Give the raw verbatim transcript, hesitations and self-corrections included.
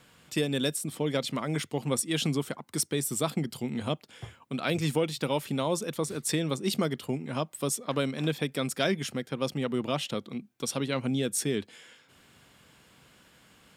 In der letzten Folge hatte ich mal angesprochen, was ihr schon so für abgespacede Sachen getrunken habt. Und eigentlich wollte ich darauf hinaus etwas erzählen, was ich mal getrunken habe, was aber im Endeffekt ganz geil geschmeckt hat, was mich aber überrascht hat. Und das habe ich einfach nie erzählt.